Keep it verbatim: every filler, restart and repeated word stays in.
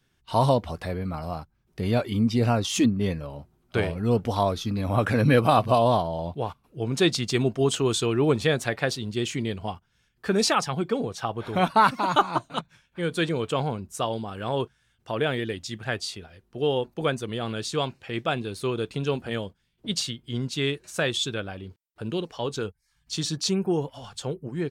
好好跑台北马的话，得要迎接他的训练哦。对、哦，如果不好好训练的话，可能没有办法跑好哦。哇，我们这集节目播出的时候，如果你现在才开始迎接训练的话，可能下场会跟我差不多。因为最近我状况很糟嘛，然后跑量也累积不太起来。不过不管怎么样呢，希望陪伴着所有的听众朋友一起迎接赛事的来临。很多的跑者其实经过哇，从五月